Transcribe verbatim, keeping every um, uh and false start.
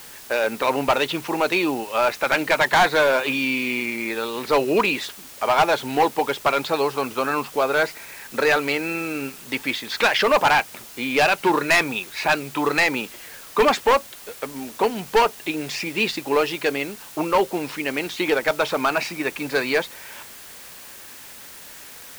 entre el bombardeig informatiu, estar tancat a casa i els auguris, a vegades molt poc esperançadors, doncs donen uns quadres realment difícils. Clar, això no ha parat, i ara tornem-hi, sant tornem-hi. Com es pot, com pot incidir psicològicament un nou confinament, sigui de cap de setmana, sigui de quinze dies,